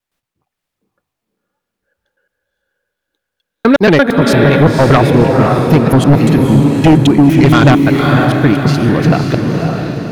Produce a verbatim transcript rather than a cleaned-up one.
I'm not going to say what I think was not to do if I that pretty easy was that.